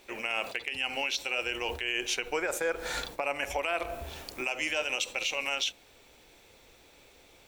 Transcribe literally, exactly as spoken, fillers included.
Una pequeña muestra de lo que se puede hacer para mejorar la vida de las personas.